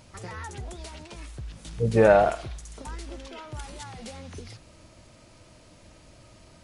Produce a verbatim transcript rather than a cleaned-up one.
Udah.